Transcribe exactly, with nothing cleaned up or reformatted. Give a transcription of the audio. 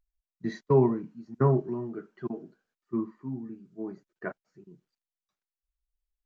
The story is no longer told through fully voiced cutscenes.